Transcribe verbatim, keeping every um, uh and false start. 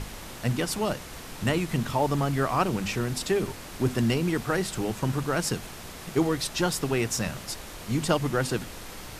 And guess what? Now you can call them on your auto insurance too, with the Name Your Price tool from Progressive. It works just the way it sounds. You tell Progressive,